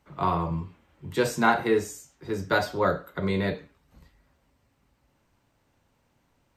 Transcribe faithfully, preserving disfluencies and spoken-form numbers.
um, just not his his best work. I mean, it